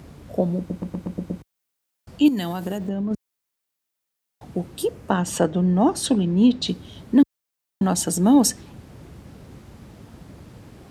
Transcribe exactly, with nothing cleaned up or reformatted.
como e não agradamos. O que passa do nosso limite não está em nossas mãos.